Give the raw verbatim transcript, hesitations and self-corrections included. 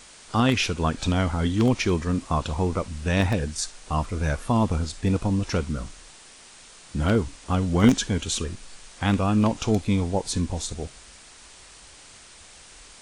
I should like to know how your children are to hold up their heads after their father has been upon the treadmill. No, I won't go to sleep, and I'm not talking of what's impossible.